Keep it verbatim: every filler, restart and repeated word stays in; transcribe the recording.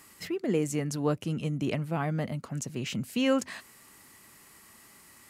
three Malaysians working in the environment and conservation field.